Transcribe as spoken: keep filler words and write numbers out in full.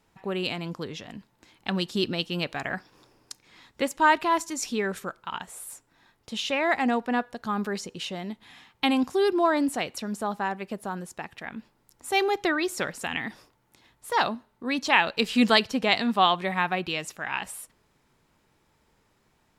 equity, and inclusion, and we keep making it better. This podcast is here for us, to share and open up the conversation and include more insights from self-advocates on the spectrum. Same with the Resource Center. So, reach out if you'd like to get involved or have ideas for us.